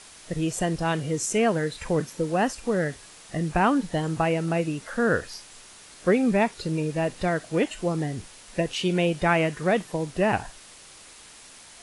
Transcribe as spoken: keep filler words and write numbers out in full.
But he sent on his sailors towards the westward, and bound them by a mighty curse. "Bring back to me that dark witch woman, that she may die a dreadful death."